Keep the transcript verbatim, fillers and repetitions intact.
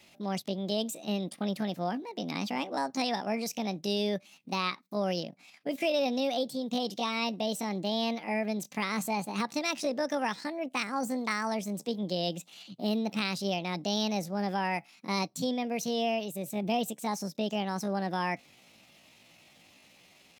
more speaking gigs in twenty twenty-four. That'd be nice, right? Well, I'll tell you what, we're just going to do that for you. We've created a new eighteen-page guide based on Dan Irvin's process that helped him actually book over one hundred thousand dollars in speaking gigs in the past year. Now, Dan is one of our uh, team members here. He's a very successful speaker and also one of our